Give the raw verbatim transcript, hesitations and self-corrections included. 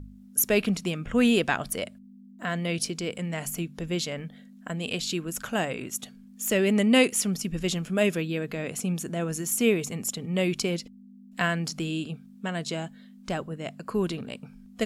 spoken to the employee about it and noted it in their supervision, and the issue was closed. So in the notes from supervision from over a year ago, it seems that there was a serious incident noted and the manager dealt with it accordingly. The